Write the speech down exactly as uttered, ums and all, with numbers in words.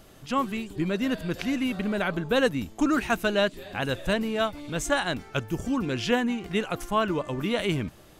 جانفي بمدينة مثليلي بالملعب البلدي. كل الحفلات على الثانية مساء، الدخول مجاني للأطفال وأوليائهم.